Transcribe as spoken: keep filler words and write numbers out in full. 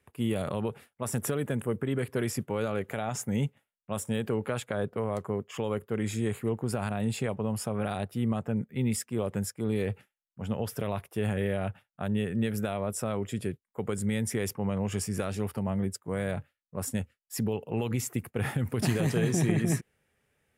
lebo vlastne celý ten tvoj príbeh, ktorý si povedal, je krásny. Vlastne je to ukážka aj toho, ako človek, ktorý žije chvíľku v zahraničí a potom sa vráti, má ten iný skill a ten skill je možno ostré lakte, hej, a, a ne, nevzdávať sa. Určite kopec zmien si aj spomenul, že si zažil v tom Anglicku, hej, a vlastne si bol logistik pre počítače, hej, si,